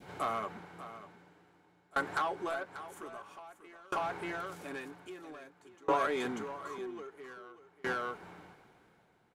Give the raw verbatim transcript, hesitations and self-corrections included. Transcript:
um, um, an outlet for the hot air, hot air and an inlet to draw in cooler air, air